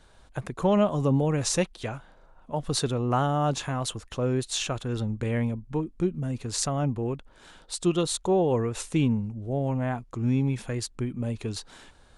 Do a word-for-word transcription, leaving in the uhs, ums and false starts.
At the corner of the Moresecchia, opposite a large house with closed shutters and bearing a bootmaker's signboard, stood a score of thin, worn-out, gloomy-faced bootmakers